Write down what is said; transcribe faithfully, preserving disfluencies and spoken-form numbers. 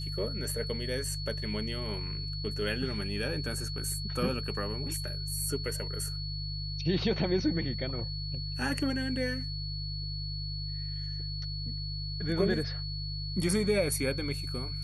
México, nuestra comida es patrimonio cultural de la humanidad, entonces pues todo lo que probamos está súper sabroso. Sí, yo también soy mexicano. Ah, qué buena onda. ¿De dónde eres? Yo soy de la Ciudad de México.